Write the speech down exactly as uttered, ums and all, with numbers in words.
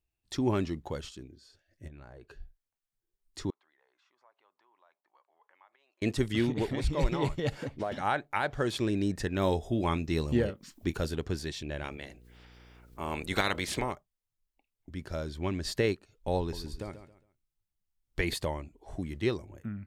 two hundred questions in like two or three days. She was like, yo, dude, like, am I being interviewed? What, what's going on? Yeah. Like, I, I personally need to know who I'm dealing yeah. with because of the position that I'm in. Um, you got to be smart because one mistake, all this all is, is done, done based on who you're dealing with. Mm.